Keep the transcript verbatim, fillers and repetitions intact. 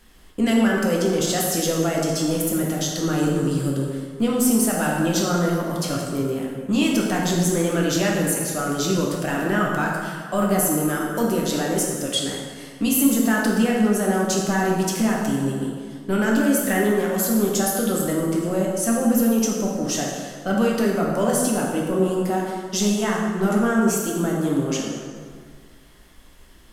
Inak mám to jediné šťastie, že obaja deti nechceme, takže to má jednu výhodu. Nemusím sa báť neželaného otehotnenia. Nie je to tak, že by sme nemali žiaden sexuálny život, práve naopak, orgazmy mám odjakživa neskutočné. Myslím, že táto diagnóza naučí páry byť kreatívnymi. No na druhej strane mňa osobne často dosť demotivuje sa vôbec o niečo pokúšať, lebo je to iba bolestivá pripomienka, že ja normálny styk mať nemôžem.